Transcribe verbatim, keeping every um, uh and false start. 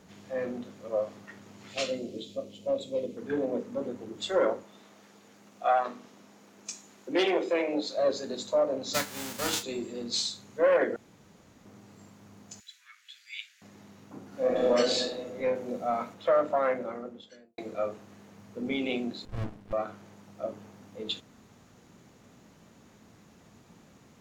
and uh, having responsibility for dealing with biblical material. Um, the meaning of things as it is taught in the secular university is very, very important to us in uh, clarifying our understanding of the meanings of, uh, of ancient